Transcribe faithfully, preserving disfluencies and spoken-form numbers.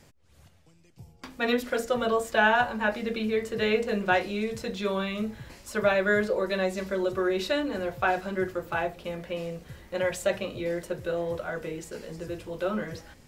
My name is Crystal Middlestat. I'm happy to be here today to invite you to join Survivors Organizing for Liberation and their five hundred for five campaign in our second year to build our base of individual donors.